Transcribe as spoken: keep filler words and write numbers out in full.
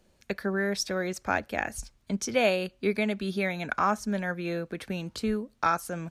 a Career Stories podcast. And today, you're going to be hearing an awesome interview between two awesome